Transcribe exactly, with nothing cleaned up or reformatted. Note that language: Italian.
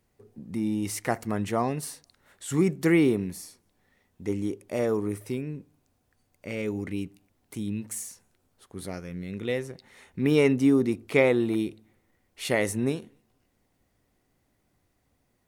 di Scatman Jones, Sweet Dreams degli Everything Eurythmics, scusate il mio inglese, Me and You di Kelly Chesney,